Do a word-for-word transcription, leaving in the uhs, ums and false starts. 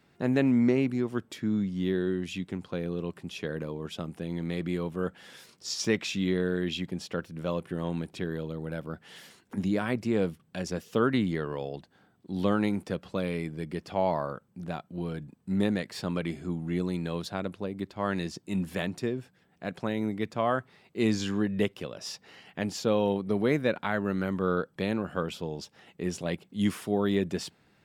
And then maybe over two years, you can play a little concerto or something. And maybe over six years, you can start to develop your own material or whatever. The idea of, as a thirty-year-old, learning to play the guitar that would mimic somebody who really knows how to play guitar and is inventive at playing the guitar is ridiculous. And so the way that I remember band rehearsals is like Euphoria display.